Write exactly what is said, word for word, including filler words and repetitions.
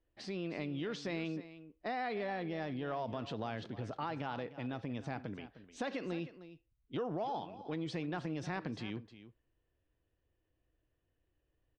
vaccine, and you're saying, eh, yeah, yeah, you're all a bunch of liars because I got it and nothing has happened to me. Secondly, you're wrong when you say nothing has happened to you.